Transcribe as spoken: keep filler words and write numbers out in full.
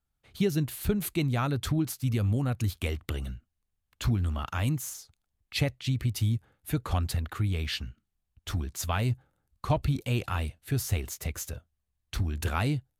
Hier sind fünf geniale Tools, die dir monatlich Geld bringen. Tool Nummer eins, ChatGPT für Content Creation. Tool zwei, Copy A I für Sales-Texte. Tool drei,